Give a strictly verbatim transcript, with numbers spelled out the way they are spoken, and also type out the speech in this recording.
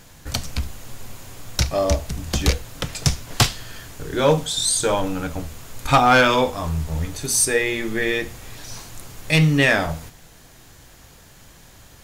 object. There we go. So I'm going to compile, I'm going to save it, and now